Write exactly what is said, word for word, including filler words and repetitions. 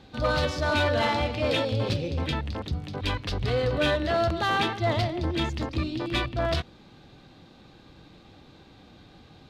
'Twas all I gave. There were no mountains to keep us.